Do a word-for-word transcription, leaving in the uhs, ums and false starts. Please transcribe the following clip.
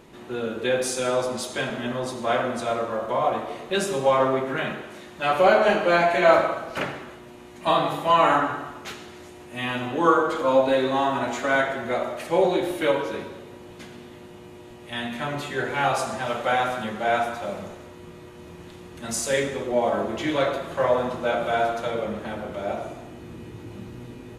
the dead cells and spent minerals and vitamins out of our body, is the water we drink. Now, if I went back out on the farm and worked all day long on a tractor and got totally filthy, and come to your house and had a bath in your bathtub and saved the water, would you like to crawl into that bathtub and have a bath?